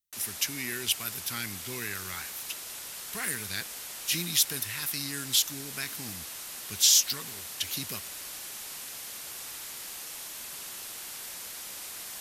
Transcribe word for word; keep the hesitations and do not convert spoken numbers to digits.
for two years by the time Gloria arrived. Prior to that, Jeannie spent half a year in school back home, but struggled to keep up.